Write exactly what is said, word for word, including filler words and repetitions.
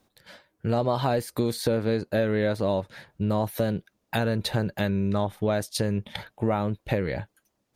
Lamar High School serves areas of northern Arlington and northwestern Grand Prairie.